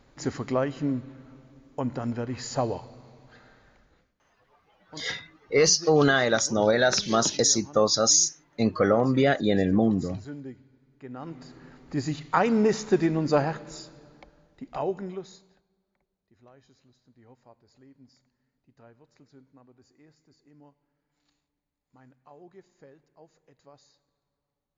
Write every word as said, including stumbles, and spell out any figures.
zu vergleichen und dann werde ich sauer. Es una de las novelas más exitosas en Colombia y en el mundo. Sünde genannt, die sich einnistet in unser Herz. Die Augenlust, die Fleischeslust und die Hoffart des Lebens, die drei Wurzelsünden. Aber das erste ist immer, mein Auge fällt auf etwas